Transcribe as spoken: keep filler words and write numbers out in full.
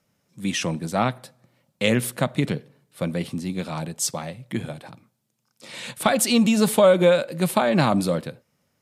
Wie schon gesagt, elf Kapitel, von welchen Sie gerade zwei gehört haben. Falls Ihnen diese Folge gefallen haben sollte,